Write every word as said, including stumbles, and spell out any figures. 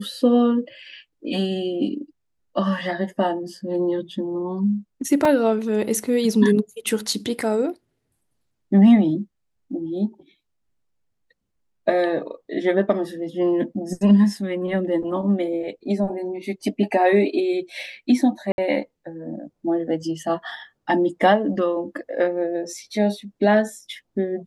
sol et oh, j'arrive pas à me souvenir du nom. C'est pas grave. Est-ce qu'ils ont des nourritures typiques à eux? Oui, oui, oui. Euh, je vais pas me souvenir, me souvenir des noms, mais ils ont des musiques typiques à eux et ils sont très, euh, moi je vais dire ça, amicales. Donc, euh, si tu es sur place, tu peux